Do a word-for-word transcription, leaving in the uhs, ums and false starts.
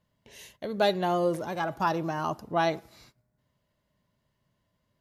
Everybody knows I got a potty mouth, right?